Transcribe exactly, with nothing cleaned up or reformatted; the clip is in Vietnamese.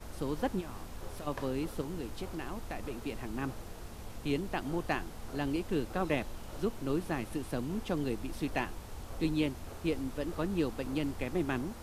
số rất nhỏ so với số người chết não tại bệnh viện hàng năm. Hiến tặng mô tạng là nghĩa cử cao đẹp giúp nối dài sự sống cho người bị suy tạng. Tuy nhiên, hiện vẫn có nhiều bệnh nhân kém may mắn